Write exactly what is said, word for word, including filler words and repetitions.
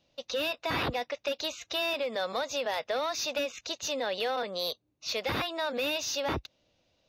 形態学的スケールの文字は動詞です。基地のように、主題の名詞は